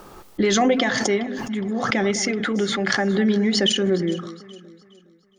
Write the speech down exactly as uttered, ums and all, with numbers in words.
Les jambes écartées, Dubourg caressait autour de son crâne demi-nu sa chevelure.